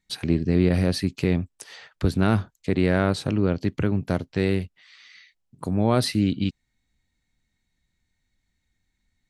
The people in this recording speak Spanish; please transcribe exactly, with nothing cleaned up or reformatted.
salir de viaje, así que pues nada, quería saludarte y preguntarte cómo vas y, y